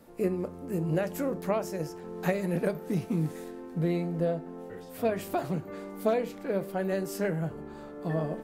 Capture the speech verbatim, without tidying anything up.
In the natural process, I ended up being being the first first, first uh, financier uh,